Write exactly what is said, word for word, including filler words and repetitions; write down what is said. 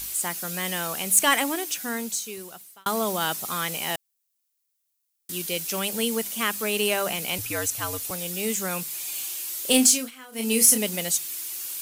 Sacramento. And Scott, I want to turn to a follow-up on a you did jointly with Cap Radio and N P R's California Newsroom into how the Newsom administration